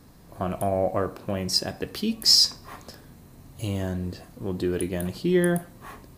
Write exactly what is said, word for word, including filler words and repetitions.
on all our points at the peaks. And we'll do it again here.